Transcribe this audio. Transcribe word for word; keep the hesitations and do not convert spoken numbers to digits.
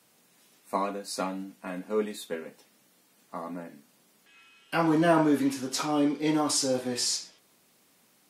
Father, Son, and Holy Spirit. Amen. And we're now moving to the time in our service